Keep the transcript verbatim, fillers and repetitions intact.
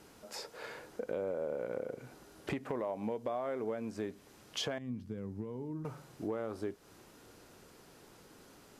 Uh, people are mobile when they change their role, where they